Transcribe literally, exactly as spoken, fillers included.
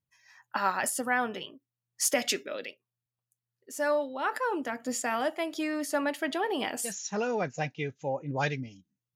uh, surrounding statue building. So welcome, Doctor Sala. Thank you so much for joining us. Yes, hello, and thank you for inviting me.